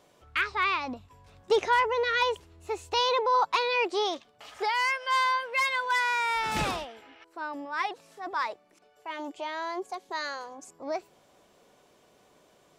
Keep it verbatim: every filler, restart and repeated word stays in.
I've had decarbonized sustainable energy. Thermo Runaway! From lights to bikes. From drones to phones. With